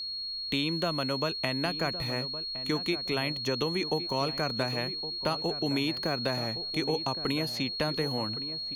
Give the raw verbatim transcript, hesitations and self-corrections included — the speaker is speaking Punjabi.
ਟੀਮ ਦਾ ਮਨੋਬਲ ਇੰਨਾ ਘੱਟ ਹੈ ਕਿਉਂਕਿ ਕਲਾਇੰਟ ਜਦੋਂ ਵੀ ਉਹ ਕਾਲ ਕਰਦਾ ਹੈ ਤਾਂ ਉਹ ਉਮੀਦ ਕਰਦਾ ਹੈ ਕਿ ਉਹ ਆਪਣੀਆਂ ਸੀਟਾਂ 'ਤੇ ਹੋਣ।